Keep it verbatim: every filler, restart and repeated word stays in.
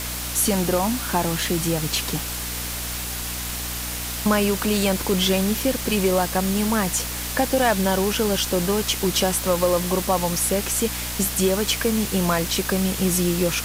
Синдром хорошей девочки. Мою клиентку Дженнифер привела ко мне мать, которая обнаружила, что дочь участвовала в групповом сексе с девочками и мальчиками из ее школы.